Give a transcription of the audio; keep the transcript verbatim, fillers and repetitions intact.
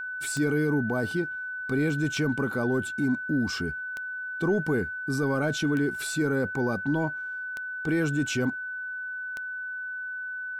в серые рубахи, прежде чем проколоть им уши. Трупы заворачивали в серое полотно, прежде чем